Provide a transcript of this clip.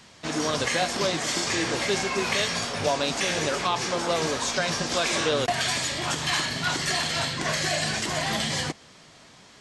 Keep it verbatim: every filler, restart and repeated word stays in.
To be one of the best ways to keep people physically fit while maintaining their optimum level of strength and flexibility.